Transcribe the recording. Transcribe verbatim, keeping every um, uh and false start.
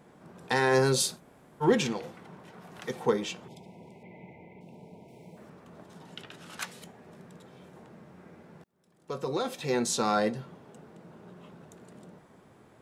as original equation. But the left-hand side